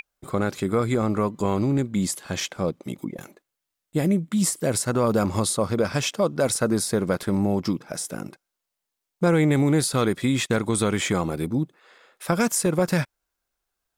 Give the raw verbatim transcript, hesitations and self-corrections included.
کند که گاهی آن را قانون بیست هشتاد میگویند. یعنی بیست درصد آدم‌ها صاحب هشتاد درصد ثروت موجود هستند. برای نمونه سال پیش در گزارشی آمده بود فقط ثروت